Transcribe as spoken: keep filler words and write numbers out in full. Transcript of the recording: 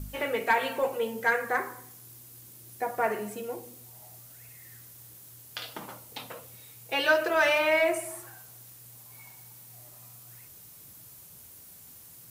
Este metálico me encanta, está padrísimo. El otro es